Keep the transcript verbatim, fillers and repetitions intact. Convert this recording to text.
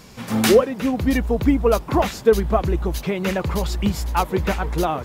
What it do, beautiful people across the Republic of Kenya and across East Africa at large.